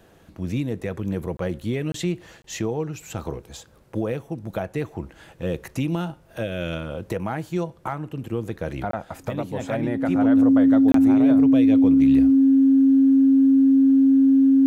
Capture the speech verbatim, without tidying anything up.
που δίνεται από την Ευρωπαϊκή Ένωση σε όλους τους αγρότες που, έχουν, που κατέχουν ε, κτήμα ε, τεμάχιο άνω των τριών δεκαρίων. Άρα αυτά τα ποσά είναι καθαρά ευρωπαϊκά κονδύλια. Καθαρά ευρωπαϊκά κονδύλια.